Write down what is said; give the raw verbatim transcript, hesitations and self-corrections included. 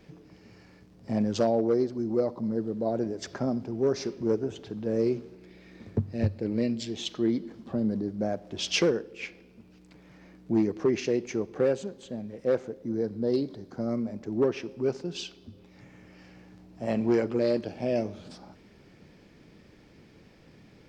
And as always, we welcome everybody that's come to worship with us today at the Lindsay Street Primitive Baptist Church. We appreciate your presence and the effort you have made to come and to worship with us. And we are glad to have